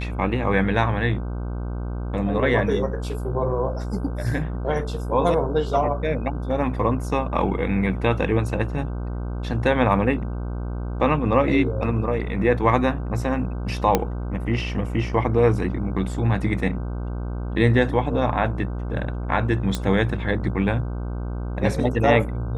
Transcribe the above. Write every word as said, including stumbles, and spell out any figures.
يكشف عليها او يعمل لها عمليه. فالموضوع ايوه بقى، يعني. يروح يكشف بره بقى. يروح يكشف والله بره، مالناش راحت دعوه. فعلا راحت فعلا فرنسا او انجلترا تقريبا ساعتها عشان تعمل عمليه. فانا من رايي انا ايوه. من رايي ان ديت واحده مثلا مش هتعوض. مفيش مفيش واحده زي ام كلثوم هتيجي تاني، لان ديت واحده عدت عدت مستويات الحاجات دي كلها. يا انا ابني سمعت انت ان تعرف هي.